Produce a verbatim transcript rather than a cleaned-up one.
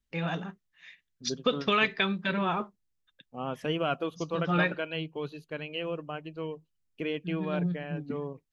ये वाला। उसको बिल्कुल थोड़ा कम करो आप। हाँ सही बात है, उसको उसको थोड़ा थोड़ा। कम करने की कोशिश करेंगे। और बाकी जो क्रिएटिव वर्क है, जो हम्म